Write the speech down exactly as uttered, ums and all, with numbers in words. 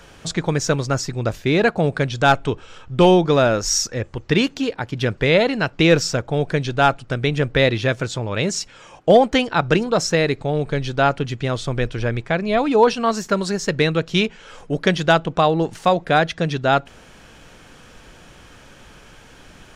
Nós que começamos na segunda-feira com o candidato Douglas é, Putric, aqui de Ampere, na terça com o candidato também de Ampere, Jefferson Lourenço, ontem abrindo a série com o candidato de Pinhal São Bento, Jaime Carniel, e hoje nós estamos recebendo aqui o candidato Paulo Falcade, candidato